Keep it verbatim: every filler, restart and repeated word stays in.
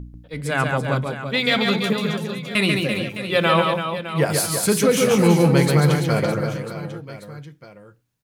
example, but being able to kill anything, you know? Yes. Situational removal makes magic better.